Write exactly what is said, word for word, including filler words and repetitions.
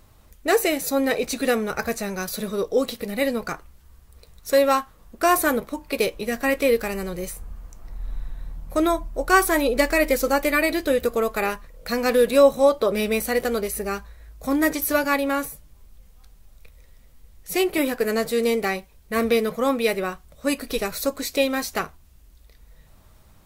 なぜそんないちグラムの赤ちゃんがそれほど大きくなれるのか。それはお母さんのポッケで抱かれているからなのです。このお母さんに抱かれて育てられるというところからカンガルー療法と命名されたのですが、こんな実話があります。せんきゅうひゃくななじゅうねんだい、南米のコロンビアでは保育器が不足していました。